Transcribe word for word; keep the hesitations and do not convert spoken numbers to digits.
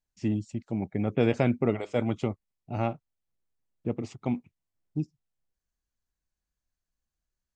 Sí, sí, como que no te dejan progresar mucho. Ajá. Ya por eso como... sí,